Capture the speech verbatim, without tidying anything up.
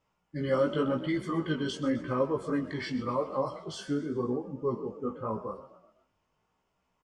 Eine Alternativroute des Main-Tauber-Fränkischen Radachters führt über Rothenburg ob der Tauber.